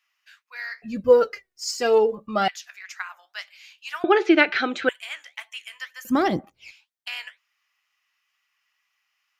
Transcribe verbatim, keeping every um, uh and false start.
where you book so much of your travel, but you don't want to see that come to an end at the end of this month. And